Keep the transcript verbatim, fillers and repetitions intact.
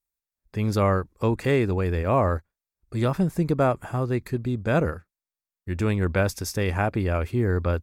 Things are okay the way they are, but you often think about how they could be better. You're doing your best to stay happy out here, but